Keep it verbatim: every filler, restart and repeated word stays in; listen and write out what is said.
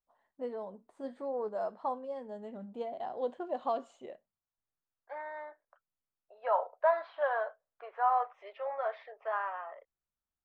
那种自助的泡面的那种店呀？我特别好奇。嗯，有，但是比较集中的是在